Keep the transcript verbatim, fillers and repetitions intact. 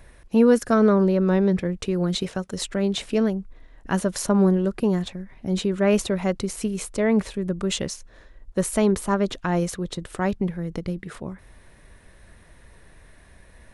He was gone only a moment or two when she felt a strange feeling, as of someone looking at her, and she raised her head to see, staring through the bushes, the same savage eyes which had frightened her the day before.